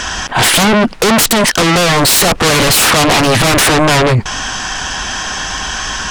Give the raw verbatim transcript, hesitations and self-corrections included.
A few instants alone separate us from an eventful moment.